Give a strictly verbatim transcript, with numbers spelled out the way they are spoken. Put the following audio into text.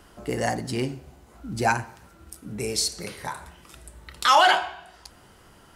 quedar ya despejado. Ahora,